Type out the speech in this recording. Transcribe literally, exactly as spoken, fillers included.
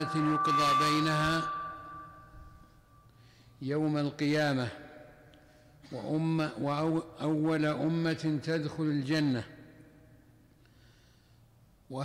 يقضى بينها يوم القيامة وأمة وأول أمة تدخل الجنة.